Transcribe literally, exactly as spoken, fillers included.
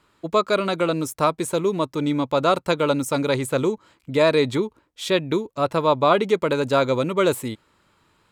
ಉಪಕರಣಗಳನ್ನು ಸ್ಥಾಪಿಸಲು ಮತ್ತು ನಿಮ್ಮ ಪದಾರ್ಥಗಳನ್ನು ಸಂಗ್ರಹಿಸಲು ಗ್ಯಾರೇಜು, ಶೆಡ್ಡು ಅಥವಾ ಬಾಡಿಗೆ ಪಡೆದ ಜಾಗವನ್ನು ಬಳಸಿ.